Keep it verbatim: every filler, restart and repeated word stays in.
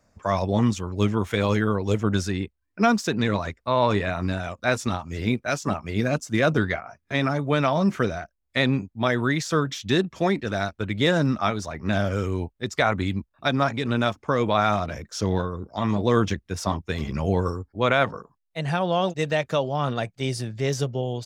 problems or liver failure or liver disease. And I'm sitting there like, oh yeah, no, that's not me. That's not me. That's the other guy. And I went on for that. And my research did point to that. But again, I was like, no, it's got to be, I'm not getting enough probiotics, or I'm allergic to something or whatever. And how long did that go on? Like these visible